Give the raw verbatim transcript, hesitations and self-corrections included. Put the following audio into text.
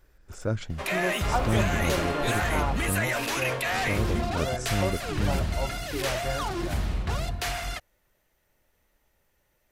The session started by the the sound of